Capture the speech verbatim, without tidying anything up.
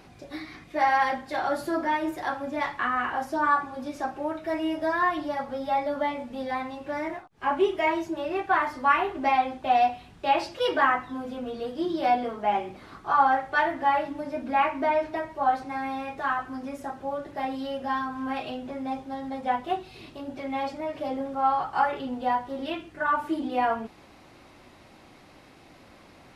So guys अब मुझे सो आप मुझे सपोर्ट करिएगा ये येलो बेल्ट दिलाने पर। अभी गाइस मेरे पास वाइट बेल्ट है, टेस्ट के बाद मुझे मिलेगी येलो बेल्ट। और पर गाइस मुझे ब्लैक बेल्ट तक पहुंचना है, तो आप मुझे सपोर्ट करिएगा। मैं इंटरनेशनल में जाके इंटरनेशनल खेलूंगा और इंडिया के लिए ट्रॉफी ले आऊंगा।